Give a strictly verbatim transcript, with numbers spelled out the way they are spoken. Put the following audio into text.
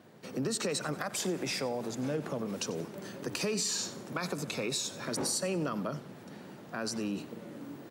In this case, I'm absolutely sure there's no problem at all. The case, the back of the case has the same number as the